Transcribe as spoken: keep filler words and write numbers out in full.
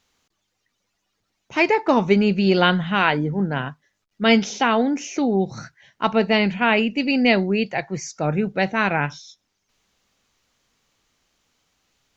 Paid â gofyn i fi lanhau hwnna, mae'n llawn llwch a byddai'n rhaid i fi newid a gwisgo rhywbeth arall.